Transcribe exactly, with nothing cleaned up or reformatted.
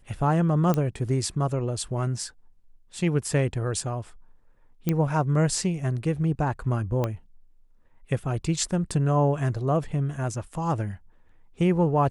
"If I am a mother to these motherless ones," she would say to herself, "He will have mercy and give me back my boy. If I teach them to know and love Him as a Father, He will watch